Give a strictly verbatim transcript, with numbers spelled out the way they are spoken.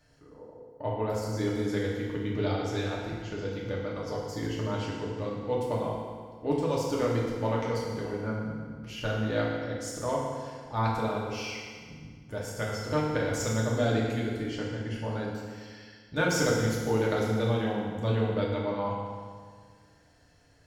ahol ezt azért nézegetjük, hogy miből áll ez a játék, és az egyikben benne az akció, és a másikban ott van a ott van az tör, amit valaki azt mondja, hogy nem semmi extra, általános western sztori. Persze, meg a mellékküldetéseknek is van egy, nem szeretném spoilerezni, de nagyon, nagyon benne van a